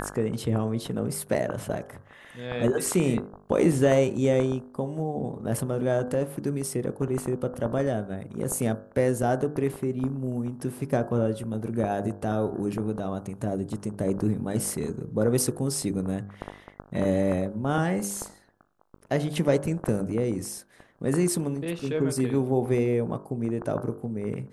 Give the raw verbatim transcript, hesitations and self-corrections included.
que a gente realmente não espera, saca? É, Mas desse assim, jeito. pois é, e aí como nessa madrugada até fui dormir cedo, acordei cedo pra trabalhar, né? E assim, apesar de eu preferir muito ficar acordado de madrugada e tal, hoje eu vou dar uma tentada de tentar ir dormir mais cedo. Bora ver se eu consigo, né? É, mas a gente vai tentando, e é isso. Mas é isso, mano. Tipo, Fechou, meu inclusive eu querido. vou ver uma comida e tal pra eu comer.